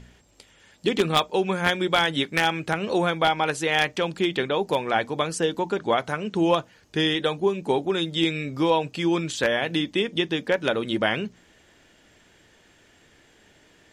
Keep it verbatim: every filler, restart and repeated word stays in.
Với trường hợp U hai mươi ba Việt Nam thắng U hai mươi ba Malaysia trong khi trận đấu còn lại của bảng C có kết quả thắng thua, thì đoàn quân của huấn luyện viên Goong Ki-un sẽ đi tiếp với tư cách là đội nhì bảng.